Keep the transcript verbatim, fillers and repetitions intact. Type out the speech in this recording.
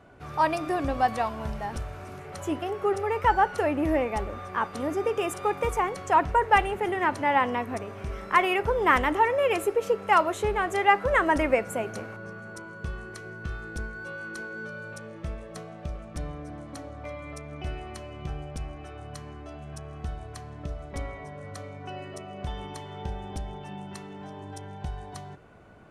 অনেক ধন্যবাদ রঙ্গনদা। চিকেন কুড়মুড়ে কাবাব তৈরি হয়ে গেল। আপনিও যদি টেস্ট করতে চান চটপট বানিয়ে ফেলুন আপনার রান্নাঘরে। আর এরকম নানা ধরনের রেসিপি শিখতে অবশ্যই নজর রাখুন আমাদের ওয়েবসাইটে।